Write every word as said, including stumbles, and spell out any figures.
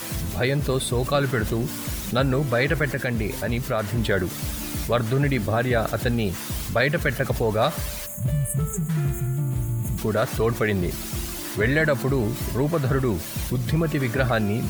భయంతో శోకాలు పెడుతూ నన్ను బయట పెట్టకండి అని ప్రార్థించాడు. వర్ధునుడి భార్య అతన్ని బయట పెట్టకపోగా కూడా తోడ్పడింది. వెళ్ళేటప్పుడు రూపధరుడు బుద్ధిమతి విగ్రహాన్ని